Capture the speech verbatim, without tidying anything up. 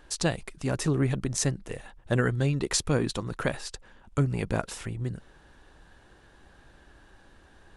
mistake. The artillery had been sent there, and it remained exposed on the crest only about three minutes.